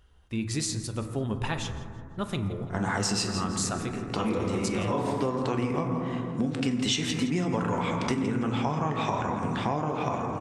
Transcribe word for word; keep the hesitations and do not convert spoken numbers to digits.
The existence of a form of passion, nothing more. أنا حاسس إن الطريقة دي هي أفضل طريقة ممكن تشفت بيها بالراحة، بتنقل من حارة لحارة، من حارة لحارة.